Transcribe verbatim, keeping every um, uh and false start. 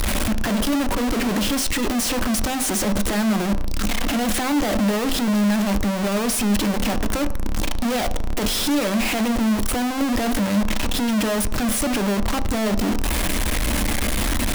I became acquainted with the history and circumstances of the family, and I found that though he may not have been well received in the capital, yet that here, having been formerly governor, he enjoys considerable popularity.